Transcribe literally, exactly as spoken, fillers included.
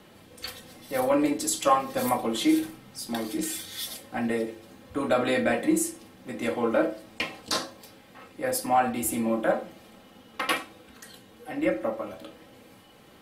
a one inch strong thermocol sheet, small piece, and a two double A batteries with a holder, a small D C motor, and a propeller.